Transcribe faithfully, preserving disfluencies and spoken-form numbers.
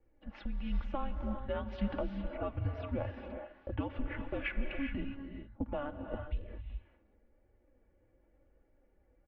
The swinging cycle announced it as the traveler's rest, and offered refreshment within for man and beast.